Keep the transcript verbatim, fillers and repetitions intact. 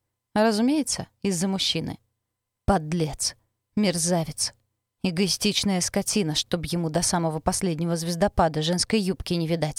Разумеется, из-за мужчины. Подлец, мерзавец, эгоистичная скотина, чтоб ему до самого последнего звездопада женской юбки не видать.